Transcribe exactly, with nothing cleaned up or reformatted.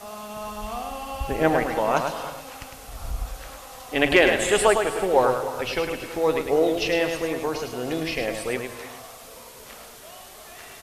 the emery cloth. And again, it's just like before. I showed you before the old sham sleeve versus the new sham sleeve.